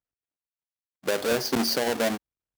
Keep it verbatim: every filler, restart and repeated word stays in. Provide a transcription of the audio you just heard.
But as he saw them